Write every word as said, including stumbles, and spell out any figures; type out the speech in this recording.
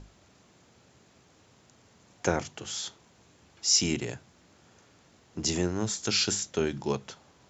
тартус сирия девяносто шестой год